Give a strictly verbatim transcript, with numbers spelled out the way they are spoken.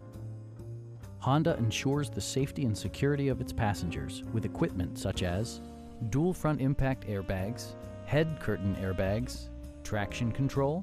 Honda ensures the safety and security of its passengers with equipment such as dual front impact airbags, head curtain airbags, traction control,